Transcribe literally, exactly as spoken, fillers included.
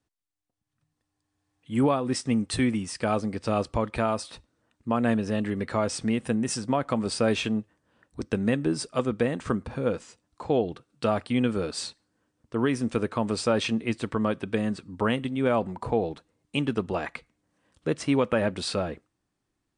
You are listening to the Scars and Guitars podcast. My name is Andrew Mackay-Smith, and this is my conversation with the members of a band from Perth called Dark Universe. The reason for the conversation is to promote the band's brand new album called Into the Black. Let's hear what they have to say.